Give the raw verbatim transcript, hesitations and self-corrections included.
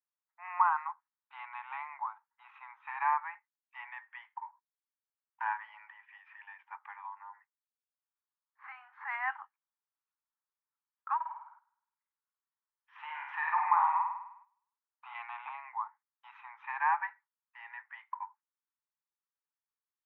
humano tiene lengua y sin ser ave tiene pico. Está bien difícil esta, perdóname. Sin ser... ¿Cómo? Sin ser humano tiene lengua y sin ser ave tiene pico.